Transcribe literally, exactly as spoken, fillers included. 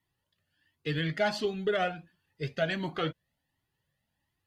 En el caso umbral estaremos calculando